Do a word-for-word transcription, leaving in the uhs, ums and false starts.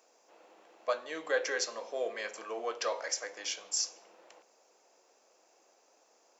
but new graduates on the whole may have to lower job expectations.